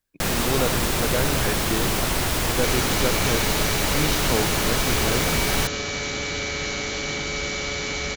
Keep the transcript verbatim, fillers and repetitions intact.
Monat in die Vergangenheit gehen und dadurch die Sachen halt nicht kaufen, weißt du, was ich meine?